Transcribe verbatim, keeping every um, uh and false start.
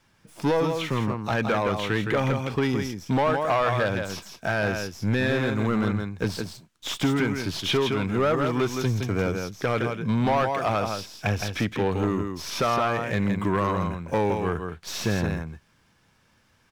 flows from idolatry. God, please mark our heads as men and women, as students, as children, whoever's listening to this. God, mark us as people who sigh and groan over sin.